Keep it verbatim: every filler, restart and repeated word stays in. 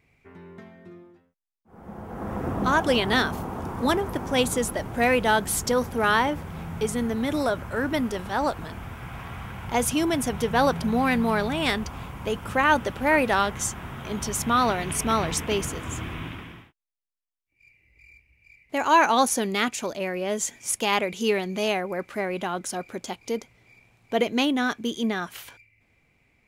Oddly enough, one of the places that prairie dogs still thrive is in the middle of urban development. As humans have developed more and more land, they crowd the prairie dogs into smaller and smaller spaces. There are also natural areas scattered here and there where prairie dogs are protected, but it may not be enough.